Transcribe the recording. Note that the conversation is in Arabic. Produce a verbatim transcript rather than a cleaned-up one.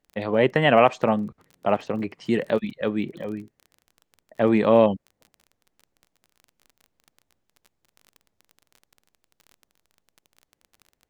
هوايات تانية، انا بلعب شطرنج. بلعب شطرنج كتير قوي قوي قوي قوي. اه.